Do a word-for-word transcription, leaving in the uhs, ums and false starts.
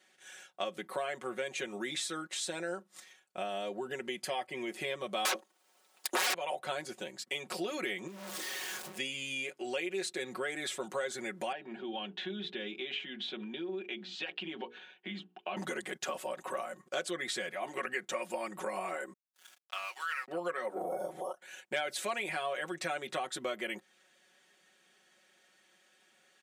of the Crime Prevention Research Center. Uh, we're going to be talking with him about about all kinds of things, including the latest and greatest from President Biden, who on Tuesday issued some new executive. He's, I'm going to get tough on crime. That's what he said. I'm going to get tough on crime. Uh, we're going to, we're going to. Now, it's funny how every time he talks about getting